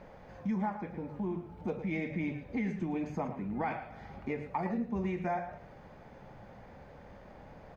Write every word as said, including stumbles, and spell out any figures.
you have to conclude the P A P is doing something right. If I didn't believe that,